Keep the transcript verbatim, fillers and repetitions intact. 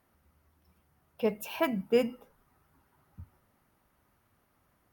كتحدد